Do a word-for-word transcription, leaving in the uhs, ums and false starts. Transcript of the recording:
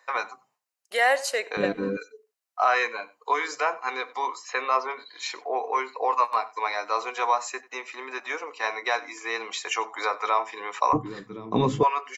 Demedim. Gerçekten. Ee, aynen. O yüzden hani bu senin az önce şimdi o, o oradan aklıma geldi. Az önce bahsettiğim filmi de diyorum ki hani gel izleyelim işte çok güzel dram filmi falan. Güzel, dram. Ama sonra düş,